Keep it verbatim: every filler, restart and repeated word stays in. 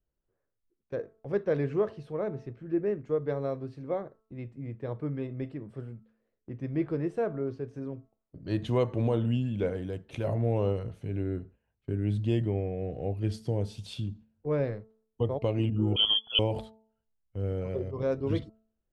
T'as- En fait, tu as les joueurs qui sont là, mais c'est plus les mêmes. Tu vois, Bernardo Silva, il, est- il était un peu mé- méca- enfin, je- il était méconnaissable euh, cette saison. Mais tu vois, pour moi, lui, il a, il a clairement euh, fait le, fait le sgeg en, en restant à City. Ouais. Pas que Par contre, Paris lui ouvre euh, les portes. euh, j'aurais adoré juste- qu'il